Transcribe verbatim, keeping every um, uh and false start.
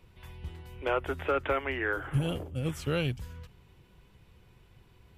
Now it's that time of year. Yeah, that's right.